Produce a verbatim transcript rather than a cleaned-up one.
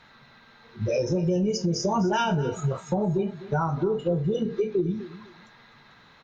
Des organismes semblables sont fondés dans d'autres villes et pays.